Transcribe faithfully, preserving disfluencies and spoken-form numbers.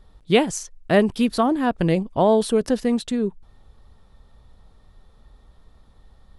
Yes, and keeps on happening, all sorts of things too.